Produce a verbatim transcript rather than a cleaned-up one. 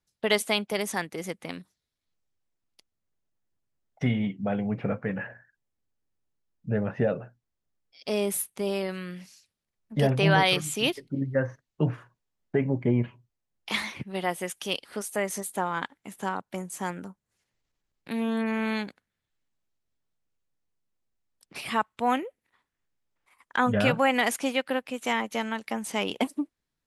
pero está interesante ese tema. Sí, vale mucho la pena. Demasiado. Este, mm, ¿Y ¿qué te algún iba a otro decir? que tú digas, uff, tengo que ir? Verás, es que justo eso estaba, estaba pensando. Mm, Japón, aunque ¿Ya? bueno, es que yo creo que ya, ya no alcancé a ir.